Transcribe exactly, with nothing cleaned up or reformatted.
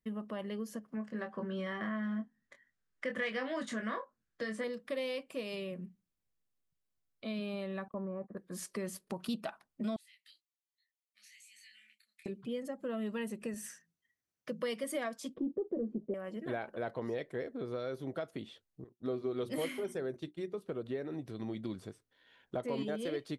Mi papá le gusta como que la comida que traiga mucho, ¿no? Entonces él cree que eh, la comida pues, que es poquita. No sé, no sé si es el único que él piensa, pero a mí me parece que es que puede que sea chiquito, pero sí te va a llenar. La, la comida de qué, pues, o sea, es un catfish. Los, los postres se ven chiquitos, pero llenan y son muy dulces. La comida se ve Sí,